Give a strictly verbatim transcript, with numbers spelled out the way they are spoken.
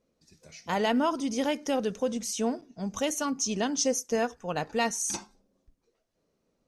À la mort du directeur de production, on pressentit Lanchester pour la place.